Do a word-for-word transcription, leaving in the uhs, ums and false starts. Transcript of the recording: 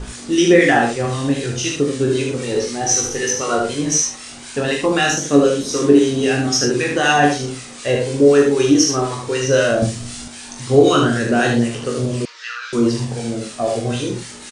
Liberdade é realmente o título do livro mesmo, né? Essas três palavrinhas. Então ele começa falando sobre a nossa liberdade, é, como o egoísmo é uma coisa boa, na verdade, né? Que todo mundo vê o egoísmo como algo ruim.